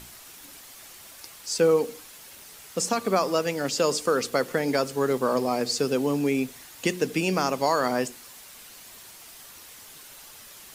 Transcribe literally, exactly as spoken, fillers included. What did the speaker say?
So let's talk about loving ourselves first by praying God's word over our lives so that when we get the beam out of our eyes,